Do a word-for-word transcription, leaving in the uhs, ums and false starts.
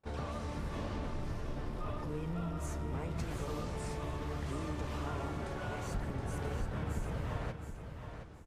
Gwyn's mighty boats ruled upon western space.